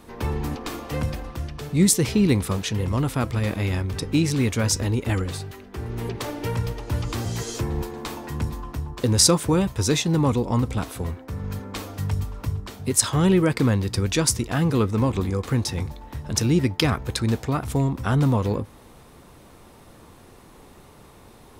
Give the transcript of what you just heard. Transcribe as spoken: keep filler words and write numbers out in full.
Use the healing function in Monofab Player A M to easily address any errors. In the software, position the model on the platform. It's highly recommended to adjust the angle of the model you're printing and to leave a gap between the platform and the model